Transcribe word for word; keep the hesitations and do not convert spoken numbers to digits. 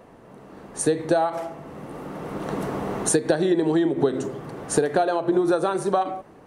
Sekta sekta hii ni muhimu kwetu. Serikali ya Mapinduzi ya Zanzibar